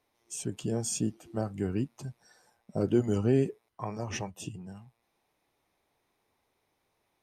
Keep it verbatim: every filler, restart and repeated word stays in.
Ce qui incite Marguerite à demeurer en Argentine.